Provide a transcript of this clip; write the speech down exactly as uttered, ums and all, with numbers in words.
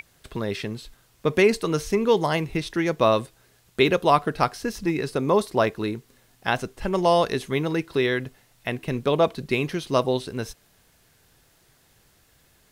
explanations, but based on the single-line history above, beta blocker toxicity is the most likely, as atenolol is renally cleared and can build up to dangerous levels in the